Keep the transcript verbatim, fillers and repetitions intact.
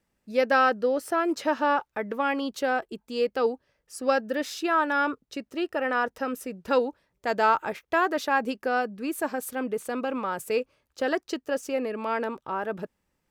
यदा दोसान्झः अड्वाणी च इत्येतौ स्वदृश्यानां चित्रीकरणार्थं सिद्धौ, तदा अष्टादशाधिक द्विसहस्रं डिसेम्बर् मासे चलच्चित्रस्य निर्माणम् आरभत।